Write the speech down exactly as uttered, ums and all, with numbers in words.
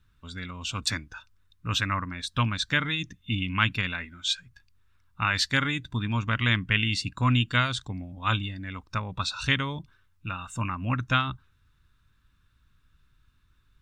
pues de los ochenta, los enormes Tom Skerritt y Michael Ironside. A Skerritt pudimos verle en pelis icónicas como Alien, el octavo pasajero, La zona muerta...